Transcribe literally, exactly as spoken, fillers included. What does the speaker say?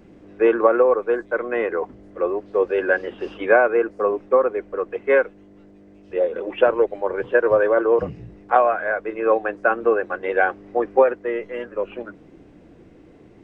del valor del ternero, producto de la necesidad del productor de proteger, de usarlo como reserva de valor, ha, ha venido aumentando de manera muy fuerte en los últimos